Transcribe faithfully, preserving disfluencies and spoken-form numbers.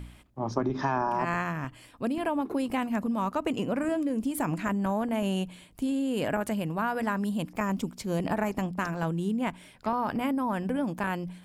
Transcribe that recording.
อ๋อสวัสดีครับค่ะวันนี้เรามาคุยกันค่ะคุณหมอก็เป็นอีกเรื่องนึงที่สำคัญเนาะในที่เราจะเห็นว่าเวลามีเหตุการณ์ฉุกเฉินอะไรต่างๆเหล่านี้เนี่ยก็แน่นอนเรื่องของการ